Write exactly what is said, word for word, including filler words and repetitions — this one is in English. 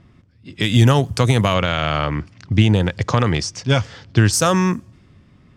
you know, talking about um, being an economist, yeah. there's some